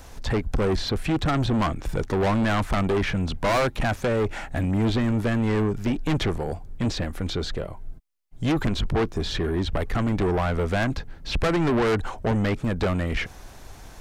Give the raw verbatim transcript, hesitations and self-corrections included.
take place a few times a month at the Long Now Foundation's bar, cafe, and museum venue, The Interval, in San Francisco. You can support this series by coming to a live event, spreading the word, or making a donation.